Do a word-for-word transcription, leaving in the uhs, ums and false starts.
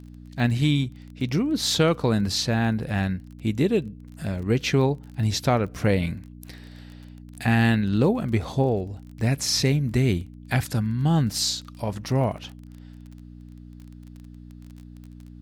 And he, he drew a circle in the sand, and he did a, a ritual, and he started praying. And lo and behold, that same day, after months of drought,